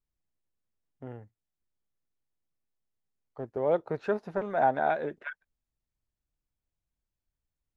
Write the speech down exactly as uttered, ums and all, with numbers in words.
مم. كنت بقول كنت شفت فيلم يعني.